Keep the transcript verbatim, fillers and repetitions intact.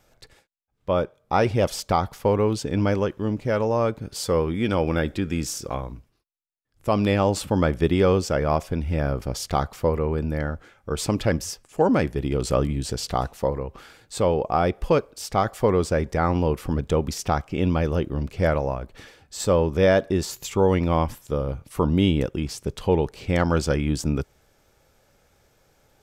But I have stock photos in my Lightroom catalog. So, you know, when I do these um, thumbnails for my videos, I often have a stock photo in there. Or sometimes for my videos, I'll use a stock photo. So I put stock photos I download from Adobe Stock in my Lightroom catalog. So that is throwing off the, for me at least, the total cameras I use in the